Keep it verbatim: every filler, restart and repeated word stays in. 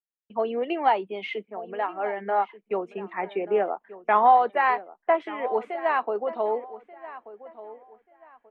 以后因为另外一件事情，我们两个人的友情才决裂了。然后在，但是我现在回过头，我现在回过头，我现在回。